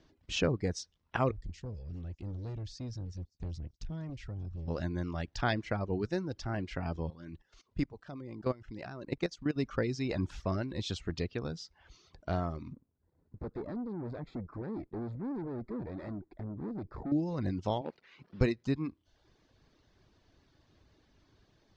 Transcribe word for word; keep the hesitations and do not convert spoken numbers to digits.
show gets out of control. And like in the later seasons, it, there's like time travel and then like time travel within the time travel and people coming and going from the island. It gets really crazy and fun. It's just ridiculous. Um, but the ending was actually great. It was really, really good and, and, and really cool and involved, but it didn't